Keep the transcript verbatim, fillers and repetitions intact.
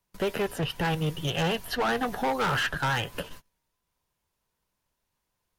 Entwickelt sich deine Diät zu einem Hungerstreik?